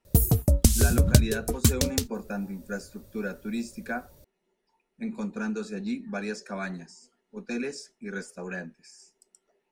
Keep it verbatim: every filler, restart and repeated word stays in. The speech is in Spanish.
La localidad posee una importante infraestructura turística, encontrándose allí varias cabañas, hoteles y restaurantes.